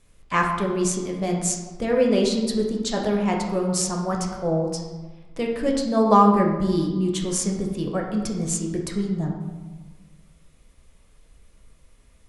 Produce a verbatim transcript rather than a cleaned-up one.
After recent events, their relations with each other had grown somewhat cold. There could no longer be mutual sympathy or intimacy between them.